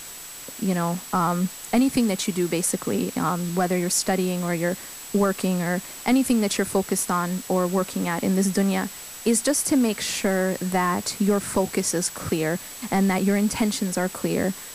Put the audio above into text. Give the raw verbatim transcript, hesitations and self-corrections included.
you know, um, anything that you do, basically, um, whether you're studying or you're working or anything that you're focused on or working at in this dunya, is just to make sure that your focus is clear and that your intentions are clear,